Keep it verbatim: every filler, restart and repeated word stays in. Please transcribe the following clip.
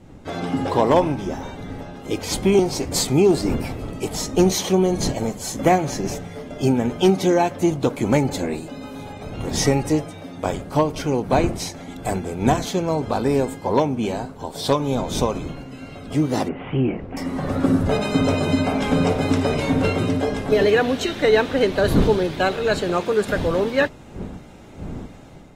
Colombia. Experience its music, its instruments and its dances in an interactive documentary presented by Cultural Bites and the National Ballet of Colombia of Sonia Osorio. You gotta see it. Me alegra mucho que hayan presentado este documental relacionado con nuestra Colombia.